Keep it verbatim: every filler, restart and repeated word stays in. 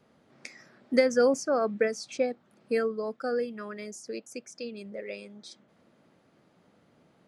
There is also a breast-shaped hill locally known as Sweet Sixteen in the range.